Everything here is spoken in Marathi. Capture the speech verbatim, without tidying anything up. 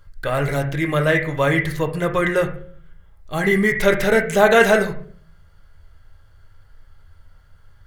काल रात्री मला एक वाईट स्वप्न पडलं आणि मी थरथरत जागा झालो.